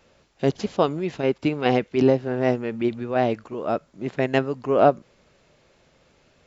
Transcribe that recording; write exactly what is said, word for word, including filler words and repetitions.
actually for me if I think my happy life my baby why I grow up if I never grow up